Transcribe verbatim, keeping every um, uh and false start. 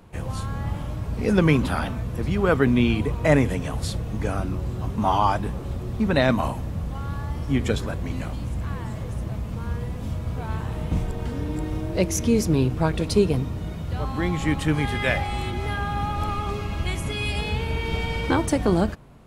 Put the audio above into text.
In the meantime, if you ever need anything else, gun, mod, even ammo, you just let me know. Excuse me, Proctor Tegan. What brings you to me today? I'll take a look.